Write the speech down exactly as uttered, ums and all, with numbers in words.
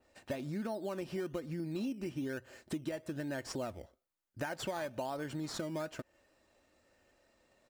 that you don't want to hear but you need to hear to get to the next level. That's why it bothers me so much.